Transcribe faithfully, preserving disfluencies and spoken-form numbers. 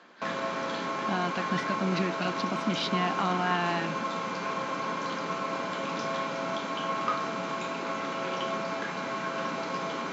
Tak dneska to může vypadat třeba směšně, ale